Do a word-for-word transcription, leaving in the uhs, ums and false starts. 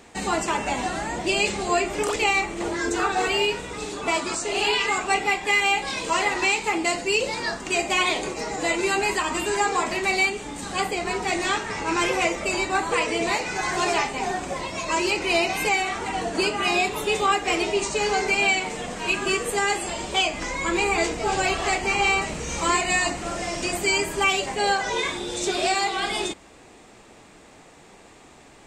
पहुंचाता है। ये कोल्ड फ्रूट है जो हमारी डाइजेशन प्रॉपर करता है और हमें ठंडक भी देता है। गर्मियों में ज्यादा से ज्यादा वाटरमेलन का सेवन करना हमारी हेल्थ के लिए बहुत फायदेमंद हो जाता है। और ये ग्रेप्स है, ये ग्रेप्स भी बहुत बेनिफिशियल होते हैं। इट गिव्स अस हेल्थ, हमें हेल्थ प्रोवाइड करते हैं और दिस इज लाइक शुगर